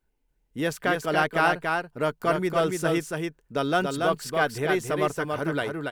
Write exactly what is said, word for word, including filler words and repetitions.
यसका कलाकार र कर्मीदल सहित सहित द लन्चबक्सका धेरै समर्थकहरूलाई